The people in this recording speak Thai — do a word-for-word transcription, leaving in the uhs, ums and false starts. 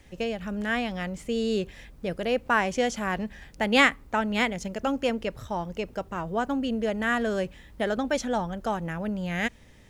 ก็อย่าทำหน้าอย่างนั้นสิเดี๋ยวก็ได้ไปเชื่อฉันแต่เนี่ยตอนเนี้ยเดี๋ยวฉันก็ต้องเตรียมเก็บของเก็บกระเป๋าเพราะว่าต้องบินเดือนหน้าเลยเดี๋ยวเราต้องไปฉลองกันก่อนนะวันนี้